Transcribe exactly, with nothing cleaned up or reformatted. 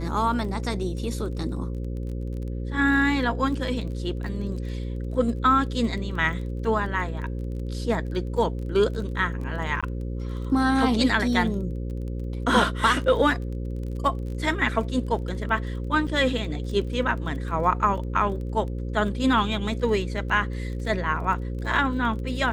อ้อว่ามันน่าจะดีที่สุดนะเนาะใช่แล้วอ้วนเคยเห็นคลิปอันนึงคุณอ้อกินอันนี้ไหมตัวอะไรอ่ะเขียดหรือกบหรืออึ่งอ่างอะไรอ่ะไม่เขากินอะไรกันกบปะอ้วนก็ใช่ไหมเขากินกบกันใช่ปะอ้วนเคยเห็นในคลิปที่แบบเหมือนเขาว่าเอาเอากบตอนที่น้องยังไม่ตุยใช่ปะเสร็จแล้วอ่ะก็เอาน้องไปหยอด